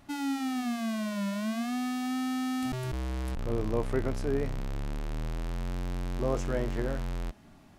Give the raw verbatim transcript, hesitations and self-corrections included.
Go to low frequency, lowest range here.